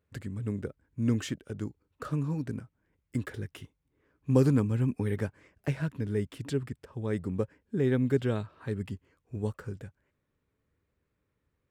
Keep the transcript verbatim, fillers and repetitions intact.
ꯑꯗꯨꯒꯤ ꯃꯅꯨꯡꯗ ꯅꯨꯡꯁꯤꯠ ꯑꯗꯨ ꯈꯪꯍꯧꯗꯅ ꯏꯪꯈꯠꯂꯛꯈꯤ, ꯃꯗꯨꯅ ꯃꯔꯝ ꯑꯣꯏꯔꯒ ꯑꯩꯍꯥꯛꯅ ꯂꯩꯈꯤꯗ꯭ꯔꯕꯒꯤ ꯊꯋꯥꯏꯒꯨꯝꯕ ꯂꯩꯔꯝꯒꯗ꯭ꯔꯥ ꯍꯥꯏꯕꯒꯤ ꯋꯥꯈꯜꯗ